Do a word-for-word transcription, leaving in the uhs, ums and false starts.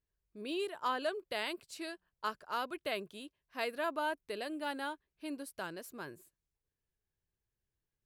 میٖر عالم tank چھِ اکھ آبہٕ ٹینکی حیدرآباد، تلنگانہ، ہندوستانس منٛز۔